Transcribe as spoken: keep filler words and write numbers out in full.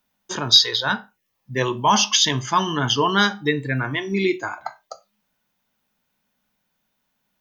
francesa, del bosc se'n fa una zona d'entrenament militar.